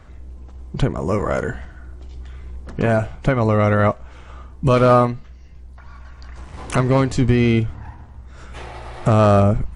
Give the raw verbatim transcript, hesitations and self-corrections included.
I'll take my lowrider. Yeah, take my lowrider out. But um, I'm going to be uh,